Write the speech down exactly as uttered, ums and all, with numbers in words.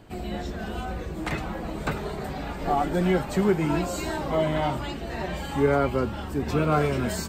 Uh, then you have two of these. Oh yeah. You have a, a Jedi and a